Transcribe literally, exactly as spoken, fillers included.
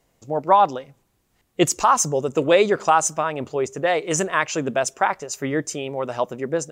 more broadly. It's possible that the way you're classifying employees today isn't actually the best practice for your team or the health of your business.